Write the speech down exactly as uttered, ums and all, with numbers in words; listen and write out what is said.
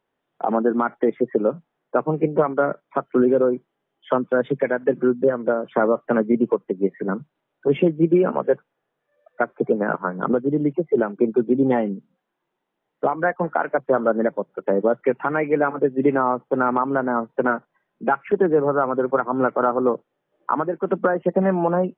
আমাদের মারতে এসেছিল, তখন কিন্তু আমরা ছাত্রলীগের ওই সন্ত্রাসী ক্যাডারদের বিরুদ্ধে আমরা শাহবাগ থানায় জিডি করতে গিয়েছিলাম। তো সেই জিডি আমাদের কাছ থেকে নেওয়া হয় না। আমরা জিডি লিখেছিলাম কিন্তু জিডি নেয়নি। তো আমরা এখন কার কাছে আমরা নিরাপত্তা চাইবো? আজকে থানায় গেলে আমাদের জিডি নেওয়া হচ্ছে না, মামলা নেওয়া হচ্ছে না। ডাকসুতে যেভাবে আমাদের উপর হামলা করা হলো, আমাদেরকে তো প্রায় সেখানে মনে হয়